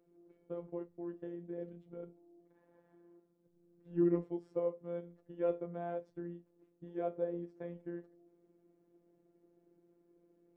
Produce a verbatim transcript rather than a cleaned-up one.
seven point four K damage, man. Beautiful stuff, man. He got the mastery. He got the ace tanker.